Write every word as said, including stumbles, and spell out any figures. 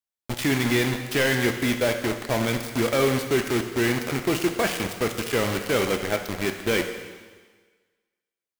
tuning in, sharing your feedback, your comments, your own spiritual experience, and of course your questions for us to share on the show, like we have some here today.